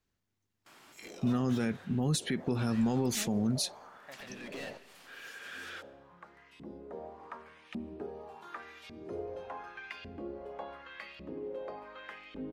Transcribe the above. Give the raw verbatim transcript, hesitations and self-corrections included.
Now that most people have mobile phones, I did it again.